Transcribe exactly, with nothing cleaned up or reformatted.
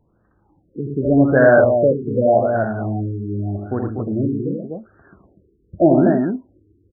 This is one that I talked about um, forty, forty minutes ago. And then